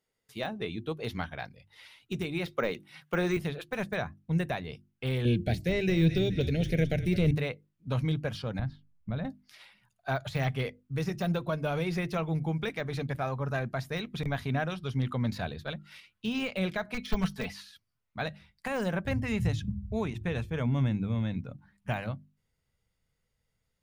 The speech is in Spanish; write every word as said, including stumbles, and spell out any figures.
de YouTube es más grande. Y te irías por ahí. Pero dices, espera, espera, un detalle. El pastel de YouTube lo tenemos que repartir entre dos mil personas, ¿vale? Uh, o sea que, ves echando, cuando habéis hecho algún cumple, que habéis empezado a cortar el pastel, pues imaginaros dos mil comensales, ¿vale? Y el cupcake somos tres, ¿vale? Claro, de repente dices, uy, espera, espera, un momento, un momento. Claro.